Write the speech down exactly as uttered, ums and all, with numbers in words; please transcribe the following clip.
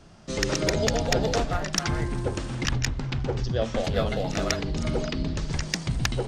จะไปเอาของเดี๋ยวของแล้วนะ